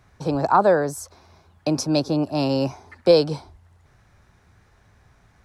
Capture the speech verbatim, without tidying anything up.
with others into making a big